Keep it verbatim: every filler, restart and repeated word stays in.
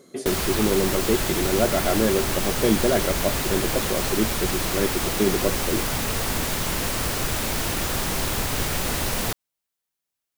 Licence'i sõnul on tal kettigi meil väga hea meel võtta Hotell Telegraph vastu nende kasvuaasta tippu, siis valitud kliendiportfelli.